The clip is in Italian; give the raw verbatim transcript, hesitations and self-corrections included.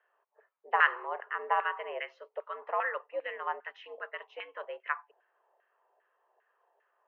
Dunmore andava a tenere sotto controllo più del novantacinque per cento dei traffici